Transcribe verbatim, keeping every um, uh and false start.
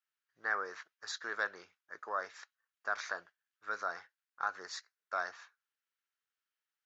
newydd ysgrifennu y gwaith darllen fyddai addysg daeth.